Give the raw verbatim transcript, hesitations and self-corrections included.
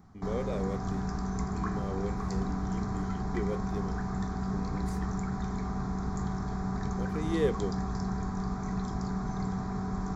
mbawɗa wadde ma won hen yimɓe yiɗɓe waddema ko muusi oto yeebo